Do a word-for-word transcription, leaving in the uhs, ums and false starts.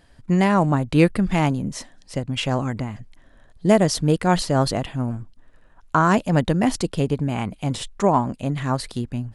"Now, my dear companions," said Michel Ardan, "let us make ourselves at home. I am a domesticated man and strong in housekeeping.